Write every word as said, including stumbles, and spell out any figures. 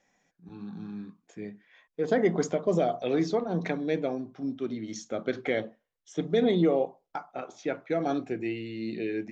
Mm, mm, sì. E sai che questa cosa risuona anche a me da un punto di vista, perché sebbene io ah, ah, sia più amante dei, eh,